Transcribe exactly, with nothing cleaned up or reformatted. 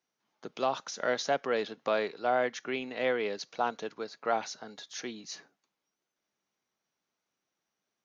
The blocks are separated by large green areas planted with grass and trees.